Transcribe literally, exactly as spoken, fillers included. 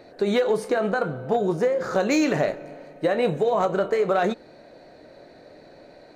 तो ये उसके अंदर बुग़्ज़े खलील है, यानी वो हजरत इब्राहीम